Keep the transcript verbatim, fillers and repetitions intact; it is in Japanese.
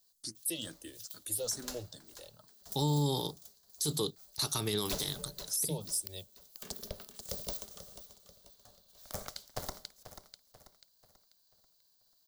ピッツェリアっていうんですか、ピザ専門店みたいな。おー、ちょっと高めのみたいな感じですね。そうですね。